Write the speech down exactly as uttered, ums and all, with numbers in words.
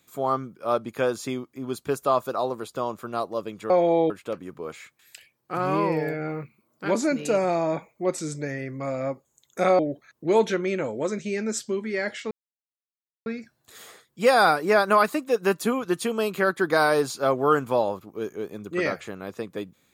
for him uh, because he, he was pissed off at Oliver Stone for not loving George, oh. George W. Bush. Oh, yeah. Wasn't, uh, what's his name? Uh, oh, Will Jamino. Wasn't he in this movie, actually? Yeah, yeah. No, I think that the two the two main character guys uh, were involved w- in the production. Yeah. I think they